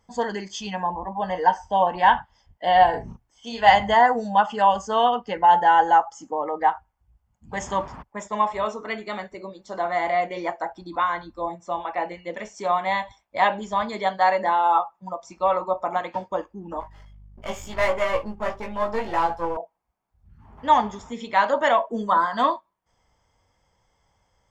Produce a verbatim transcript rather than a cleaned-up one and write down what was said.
solo del cinema, ma proprio nella storia, eh, si vede un mafioso che va dalla psicologa. Questo, questo mafioso praticamente comincia ad avere degli attacchi di panico, insomma, cade in depressione e ha bisogno di andare da uno psicologo a parlare con qualcuno. E si vede in qualche modo il lato non giustificato, però umano